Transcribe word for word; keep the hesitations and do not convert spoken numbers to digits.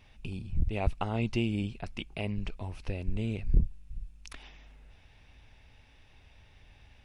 E. They have I D E at the end of their name.